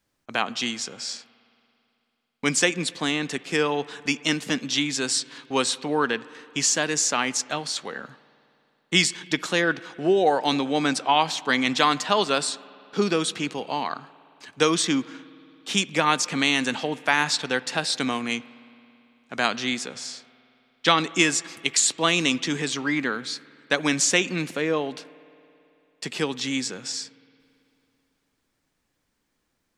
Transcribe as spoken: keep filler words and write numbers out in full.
about Jesus. When Satan's plan to kill the infant Jesus was thwarted, he set his sights elsewhere. He's declared war on the woman's offspring, and John tells us who those people are. Those who keep God's commands and hold fast to their testimony about Jesus. John is explaining to his readers that when Satan failed to kill Jesus,